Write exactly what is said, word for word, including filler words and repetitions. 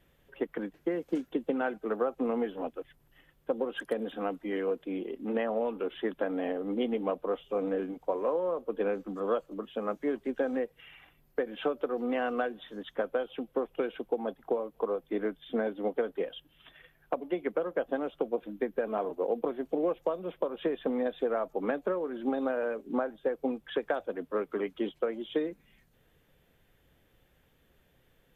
και κριτική και, και την άλλη πλευρά του νομίσματος. Θα μπορούσε κανείς να πει ότι ναι, όντως ήταν μήνυμα προς τον ελληνικό λαό. Από την άλλη πλευρά θα μπορούσε να πει ότι ήταν περισσότερο μια ανάλυση της κατάστασης προς το εσωκομματικό ακροατήριο της Νέας Δημοκρατίας. Από εκεί και πέρα ο καθένας τοποθετείται ανάλογα. Ο Πρωθυπουργός πάντως παρουσίασε μια σειρά από μέτρα, ορισμένα μάλιστα έχουν ξεκάθαρη προεκλογική στόχηση.